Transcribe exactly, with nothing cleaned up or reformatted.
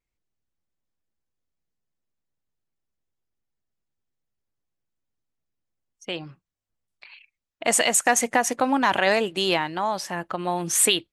Sí, es, es casi, casi como una rebeldía, ¿no? O sea, como un sí.